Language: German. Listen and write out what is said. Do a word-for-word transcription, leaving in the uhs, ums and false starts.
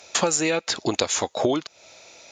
versehrt, unter verkohlt